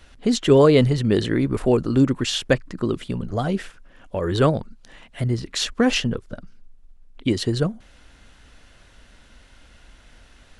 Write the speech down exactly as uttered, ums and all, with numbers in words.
His joy and his misery before the ludicrous spectacle of human life are his own, and his expression of them is his own.